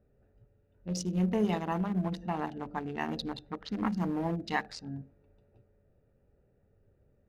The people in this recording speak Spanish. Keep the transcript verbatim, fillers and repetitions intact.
El siguiente diagrama muestra a las localidades más próximas a Mount Jackson.